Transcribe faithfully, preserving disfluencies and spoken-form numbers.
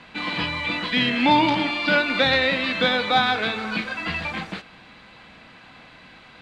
Die moeten wij bewaren.